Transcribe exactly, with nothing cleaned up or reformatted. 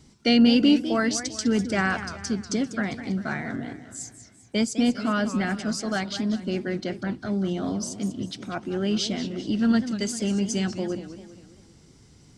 They may be forced to adapt to different environments. This may cause natural selection to favor different alleles in each population. We even looked at the same example with